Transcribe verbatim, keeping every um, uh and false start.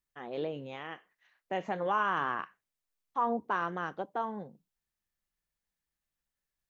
ไหนอะไรอย่างเงี้ยแต่ฉันว่าห้องปามาก็ต้อง